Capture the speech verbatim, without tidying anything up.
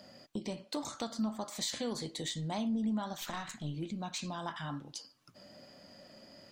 Ik denk toch dat er nog wat verschil zit tussen mijn minimale vraag en jullie maximale aanbod.